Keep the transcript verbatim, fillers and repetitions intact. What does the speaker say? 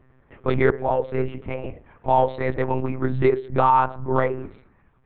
But here Paul says you can't. Paul says that when we resist God's grace,